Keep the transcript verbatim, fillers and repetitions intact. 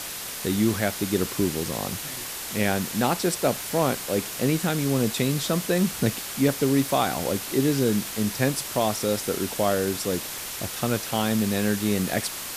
that you have to get approvals on. And not just up front, like anytime you want to change something, like you have to refile. Like it is an intense process that requires like a ton of time and energy and ex-